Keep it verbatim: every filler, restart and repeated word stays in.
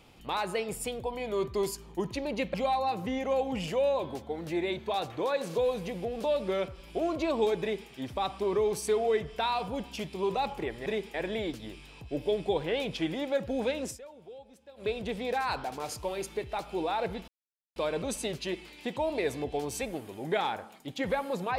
Mas em cinco minutos, o time de Pediola virou o jogo, com direito a dois gols de Gundogan, um de Rodri e faturou seu oitavo título da Premier League. O concorrente, Liverpool, venceu o Wolves também de virada, mas com a espetacular vitória do City, ficou mesmo com o segundo lugar. E tivemos mais